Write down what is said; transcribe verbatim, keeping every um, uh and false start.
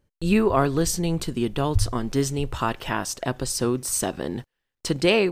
You are listening to the Adults on Disney podcast, episode seven. Today,